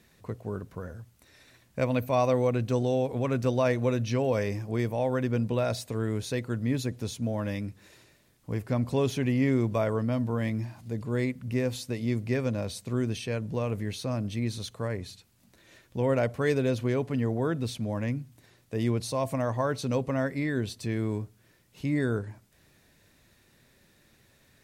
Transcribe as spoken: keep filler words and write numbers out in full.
Quick word of prayer. Heavenly Father, what a delo- what a delight, what a joy. We have already been blessed through sacred music this morning. We've come closer to you by remembering the great gifts that you've given us through the shed blood of your Son, Jesus Christ. Lord, I pray that as we open your word this morning, that you would soften our hearts and open our ears to hear